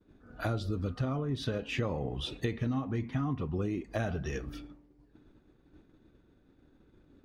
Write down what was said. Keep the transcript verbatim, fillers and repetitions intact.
As the Vitali set shows, it cannot be countably additive.